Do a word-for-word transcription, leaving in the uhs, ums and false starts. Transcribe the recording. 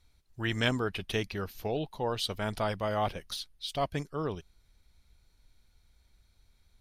Remember to take your full course of antibiotics, stopping early.